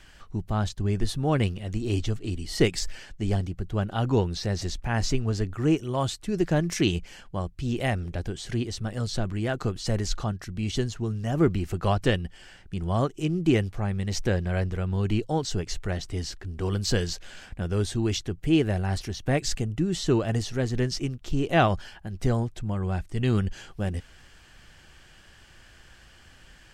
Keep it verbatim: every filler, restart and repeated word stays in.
who passed away this morning at the age of eighty-six. The Yang di-Pertuan Agong says his passing was a great loss to the country, while P M Datuk Seri Ismail Sabri Yaakob said his contributions will never be forgotten. Meanwhile, Indian Prime Minister Narendra Modi also expressed his condolences. Now, those who wish to pay their last respects can do so at his residence in K L until tomorrow afternoon, when